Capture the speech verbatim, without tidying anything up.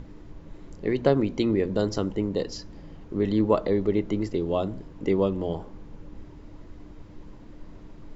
Every time we think we have done something that's really what everybody thinks they want, they want more.